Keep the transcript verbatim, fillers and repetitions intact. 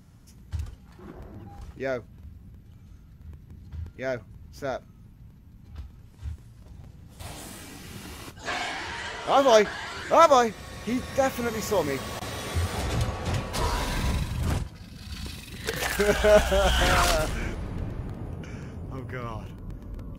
Yo. Yo, what's up? Oh boy! Oh boy! He definitely saw me. Oh god.